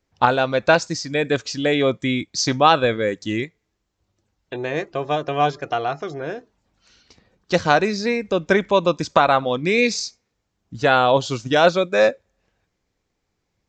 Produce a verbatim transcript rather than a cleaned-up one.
Αλλά μετά στη συνέντευξη λέει ότι σημάδευε εκεί. Ναι, το, βα... το βάζει κατά λάθος, ναι. Και χαρίζει το τρίποντο της παραμονής για όσους βιάζονται.